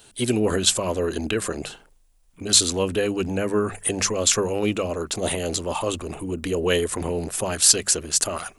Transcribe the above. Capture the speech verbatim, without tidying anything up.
Even were his father indifferent, Missus Loveday would never entrust her only daughter to the hands of a husband who would be away from home five-sixths of his time.